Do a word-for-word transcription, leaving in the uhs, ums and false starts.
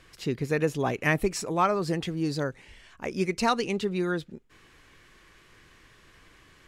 too, because it is light. And I think a lot of those interviews are, uh, you could tell the interviewers